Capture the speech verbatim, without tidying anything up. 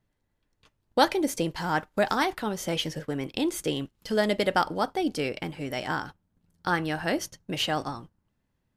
Welcome to STEAM Powered, where I have conversations with women in STEAM to learn a bit about what they do and who they are. I'm your host, Michelle Ong.